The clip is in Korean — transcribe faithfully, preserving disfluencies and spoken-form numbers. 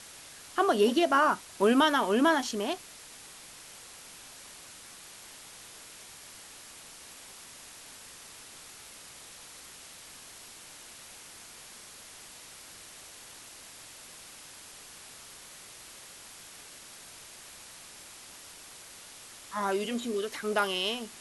한번 얘기해봐. 얼마나 얼마나 심해? 아, 요즘 친구도 당당해.